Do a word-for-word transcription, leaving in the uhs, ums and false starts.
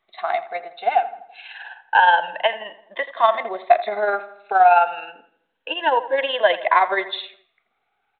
time for the gym. Um, and this comment was said to her from, you know, a pretty like average